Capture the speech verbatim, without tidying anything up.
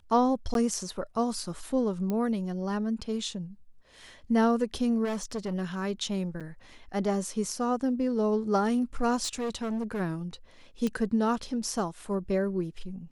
All places were also full of mourning and lamentation. Now the king rested in a high chamber, and as he saw them below lying prostrate on the ground, he could not himself forbear weeping.